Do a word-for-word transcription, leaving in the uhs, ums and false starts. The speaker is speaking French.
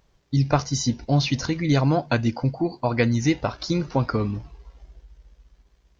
Il participe ensuite régulièrement à des concours organisés par king point com.